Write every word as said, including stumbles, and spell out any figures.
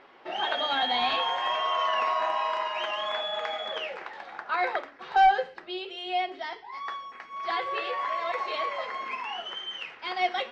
Incredible, are they? Our host, B D, and Jess, Jessie, you know where she is. And I'd like